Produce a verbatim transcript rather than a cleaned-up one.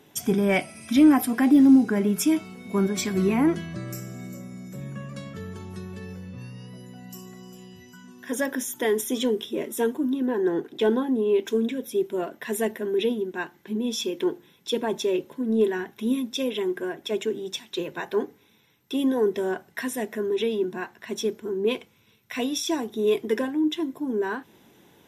的嘞，人家做家庭的某个理解，工作学员。카자흐스탄 시종키에 장국님만은 연원이 종교지부 카자흐 무레인바 비밀시동 제바제 코니라 디엔제랑거 자주 이차 제바동 디농的카자흐 무레인바 카제범에 카이샤기 드가롱찬콩라